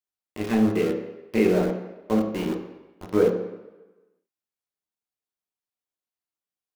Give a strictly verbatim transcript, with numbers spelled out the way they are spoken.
ehangdir, peira, ponti, a gwyrdd.